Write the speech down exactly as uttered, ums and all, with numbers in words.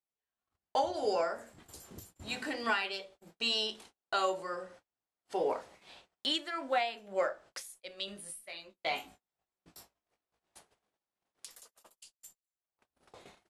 Or you can write it b over four. Either way works. It means the same thing.